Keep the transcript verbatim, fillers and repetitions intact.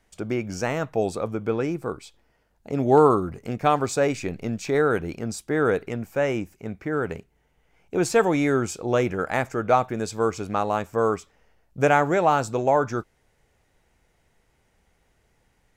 to be examples of the believers in word, in conversation, in charity, in spirit, in faith, in purity. It was several years later, after adopting this verse as my life verse, that I realized the larger